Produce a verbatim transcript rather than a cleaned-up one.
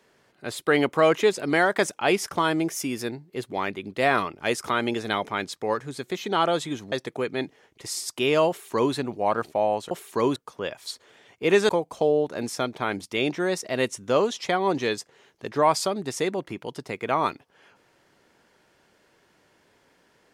As spring approaches, America's ice climbing season is winding down. Ice climbing is an alpine sport whose aficionados use raised equipment to scale frozen waterfalls or frozen cliffs. It is cold and sometimes dangerous, and it's those challenges that draw some disabled people to take it on.